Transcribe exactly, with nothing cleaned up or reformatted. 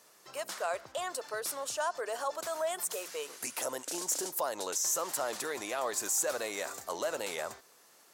gift card, and a personal shopper to help with the landscaping. Become an instant finalist sometime during the hours of seven a.m., eleven a.m.,